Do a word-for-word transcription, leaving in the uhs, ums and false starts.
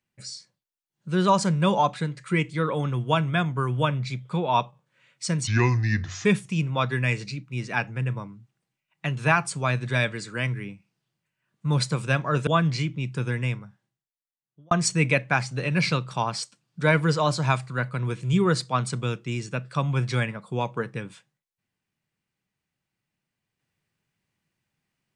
There's also no option to create your own one-member, one-jeep co-op, since you'll need fifteen modernized jeepneys at minimum. And that's why the drivers are angry. Most of them are the one jeepney to their name. Once they get past the initial cost, drivers also have to reckon with new responsibilities that come with joining a cooperative.